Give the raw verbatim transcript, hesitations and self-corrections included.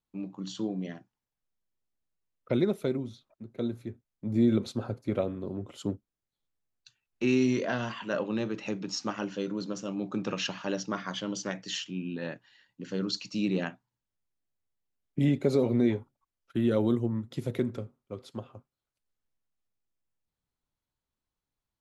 ام كلثوم يعني. خلينا في فيروز نتكلم فيها، دي اللي بسمعها كتير عن ام كلثوم. ايه احلى اغنيه بتحب تسمعها لفيروز مثلا؟ ممكن ترشحها لي اسمعها عشان ما سمعتش ل- لفيروز كتير يعني. في كذا اغنيه، في اولهم كيفك انت لو تسمعها.